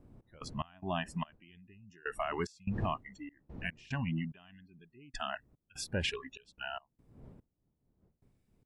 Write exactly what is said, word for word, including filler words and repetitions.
because my life might be in danger if I was seen talking to you and showing you diamonds in the daytime, especially just now.